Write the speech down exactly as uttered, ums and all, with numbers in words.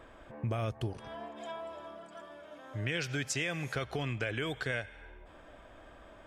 Баатур. Между тем, как он далеко